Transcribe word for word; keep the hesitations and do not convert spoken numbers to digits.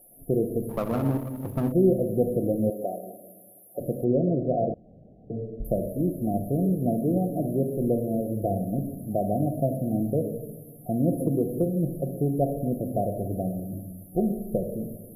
który przedstawiamy, znajduje odzwierciedlenie w dachu. Oczekujemy, że argumenty przeciw naszym znajdują odzwierciedlenie w danych, badaniach konsumentów, a nie w subiektywnych odczuciach niepopartych danych. Punkt trzeci.